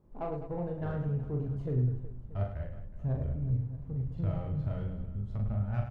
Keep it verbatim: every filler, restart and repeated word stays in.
I was born in nineteen forty-two. Okay. So, yeah, forty-two. So, so sometime after.